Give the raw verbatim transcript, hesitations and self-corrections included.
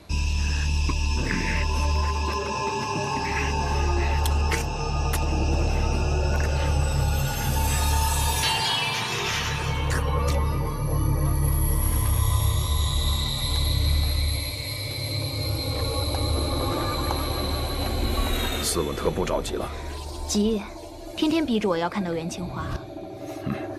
斯文特不着急了，急，天天逼着我要看到袁清华。嗯，